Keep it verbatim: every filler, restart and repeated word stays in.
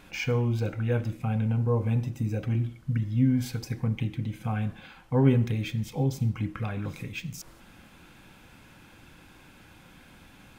shows that we have defined a number of entities that will be used subsequently to define orientations or simply apply locations.